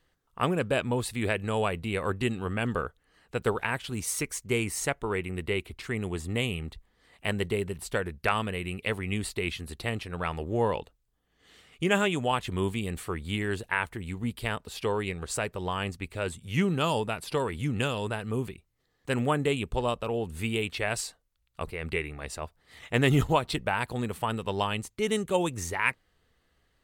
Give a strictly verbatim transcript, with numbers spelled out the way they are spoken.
I'm going to bet most of you had no idea or didn't remember that there were actually six days separating the day Katrina was named and the day that it started dominating every news station's attention around the world. You know how you watch a movie and for years after you recount the story and recite the lines because you know that story, you know that movie. Then one day you pull out that old V H S. Okay, I'm dating myself. And then you watch it back only to find that the lines didn't go exact.